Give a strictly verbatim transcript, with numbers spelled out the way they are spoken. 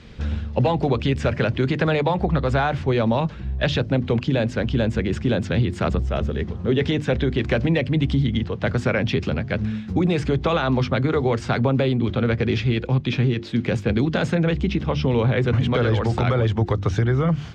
A bankokba kétszer kellett tőkét emelni, a bankoknak az árfolyama esett nem tudom kilencvenkilenc egész kilencvenhét százalékot. Mert ugye kétszer tőkét kellett, mindenki mindig kihígították a szerencsétleneket. Úgy néz ki, hogy talán most már Görögországban beindult a növekedés, hét, ott is a hét szűk esztendő után, szerintem egy kicsit hasonló a helyzet, mint Magyarországon. Bele is bukott a Syriza.